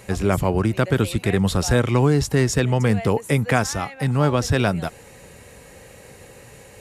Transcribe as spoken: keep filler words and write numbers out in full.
Es la favorita, pero si queremos hacerlo, este es el momento, en casa, en Nueva Zelanda.